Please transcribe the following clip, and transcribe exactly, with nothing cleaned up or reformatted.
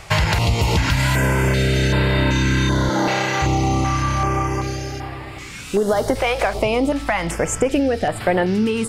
We'd like to thank our fans and friends for sticking with us for an amazing